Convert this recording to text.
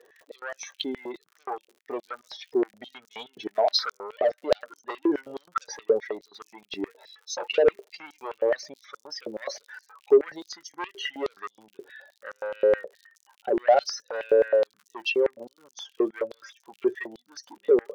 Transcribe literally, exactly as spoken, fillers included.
Eu acho que pô, programas tipo Billy Mandy, nossa, as piadas dele nunca seriam feitas hoje em dia. Só que era incrível, nossa infância, nossa, como a gente se divertia vendo. É, aliás, é, eu tinha alguns programas tipo, preferidos que, meu,